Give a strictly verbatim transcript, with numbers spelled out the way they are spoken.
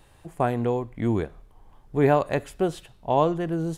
find out U L. We have expressed all the resistors